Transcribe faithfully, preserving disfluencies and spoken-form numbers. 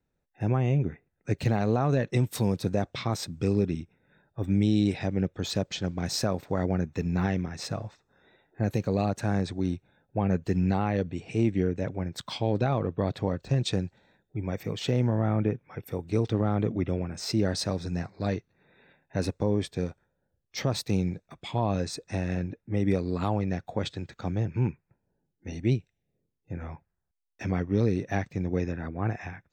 am I angry? Like, can I allow that influence or that possibility of me having a perception of myself where I want to deny myself? And I think a lot of times we want to deny a behavior that when it's called out or brought to our attention, we might feel shame around it, might feel guilt around it. We don't want to see ourselves in that light, as opposed to trusting a pause and maybe allowing that question to come in. Hmm, maybe, you know, am I really acting the way that I want to act?